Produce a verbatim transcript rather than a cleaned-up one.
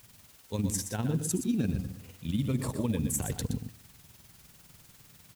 Und damit zu Ihnen, liebe Kronenzeitung.